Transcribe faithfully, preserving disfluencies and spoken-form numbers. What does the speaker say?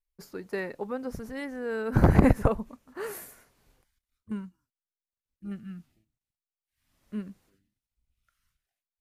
그래서 이제 어벤져스 시리즈에서 음, 음, 음, 음.